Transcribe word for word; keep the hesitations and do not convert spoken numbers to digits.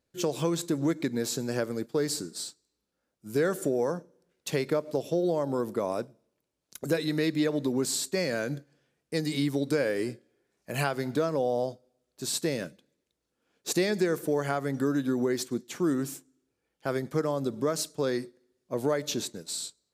host of wickedness in the heavenly places. Therefore, take up the whole armor of God, that you may be able to withstand in the evil day, and having done all, to stand. Stand therefore, having girded your waist with truth, having put on the breastplate of righteousness,